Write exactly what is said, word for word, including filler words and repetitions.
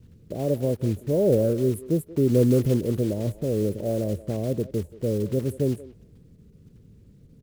out of our control. It was just the momentum internationally was on our side at this stage. Ever since